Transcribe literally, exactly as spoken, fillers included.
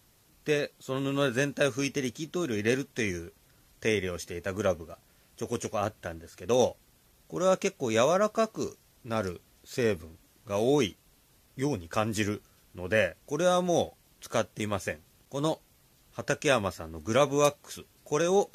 でその布で全体を拭いてリキッドオイルを入れるっていう手入れをしていたグラブがちょこちょこあったんですけど、これは結構柔らかくなる成分が多いように感じるので、これはもう使っていません。この畠山さんのグラブワックス、これを